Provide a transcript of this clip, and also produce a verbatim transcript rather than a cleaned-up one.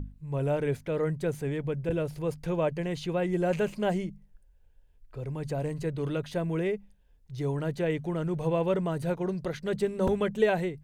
मला रेस्टॉरंटच्या सेवेबद्दल अस्वस्थ वाटण्याशिवाय इलाजच नाही. कर्मचाऱ्यांच्या दुर्लक्षामुळे जेवणाच्या एकूण अनुभवावर माझ्याकडून प्रश्नचिन्ह उमटले आहे.